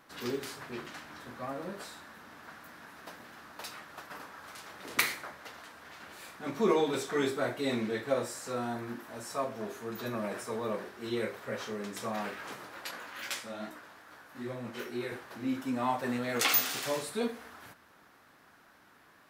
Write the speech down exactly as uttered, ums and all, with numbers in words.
with the two pilots and put all the screws back in, because um, a subwoofer generates a lot of air pressure inside. So you don't want the air leaking out anywhere it's not supposed to.